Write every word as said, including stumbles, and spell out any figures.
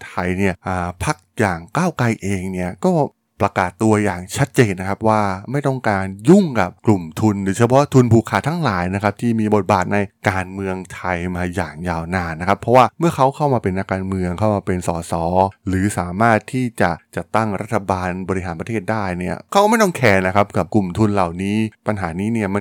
ไทยเนี่ยพรรคอย่างก้าวไกลเองเนี่ยก็ประกาศตัวอย่างชัดเจนนะครับว่าไม่ต้องการยุ่งกับกลุ่มทุนโดยเฉพาะทุนผูกขาดทั้งหลายนะครับที่มีบทบาทในการเมืองไทยมาอย่างยาวนานนะครับเพราะว่าเมื่อเขาเข้ามาเป็นนักการเมืองเข้ามาเป็นสสหรือสามารถที่จะจะตั้งรัฐบาลบริหารประเทศได้เนี่ยเขาไม่ต้องแคร์นะครับกับกลุ่มทุนเหล่านี้ปัญหานี้เนี่ยมัน